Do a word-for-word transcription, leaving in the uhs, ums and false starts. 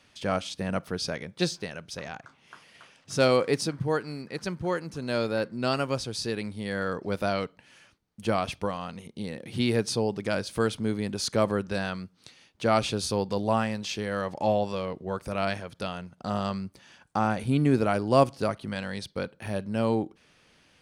Josh, stand up for a second. Just stand up and say hi. So it's important. It's important to know that none of us are sitting here without Josh Braun. He, you know, he had sold the guy's first movie and discovered them. Josh has sold the lion's share of all the work that I have done. Um, uh, he knew that I loved documentaries, but had no